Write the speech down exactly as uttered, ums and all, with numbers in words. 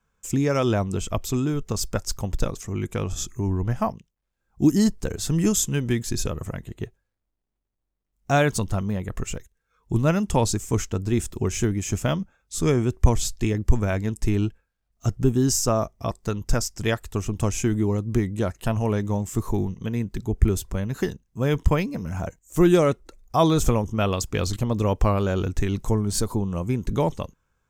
flera länders absoluta spetskompetens för att lyckas ro dem i hamn. Och ITER, som just nu byggs i södra Frankrike, är ett sånt här megaprojekt. Och när den tas i första drift år tjugo tjugofem så är vi ett par steg på vägen till att bevisa att en testreaktor som tar tjugo år att bygga kan hålla igång fusion men inte gå plus på energin. Vad är poängen med det här? För att göra ett alldeles för långt mellanspel så kan man dra paralleller till kolonisationen av Vintergatan.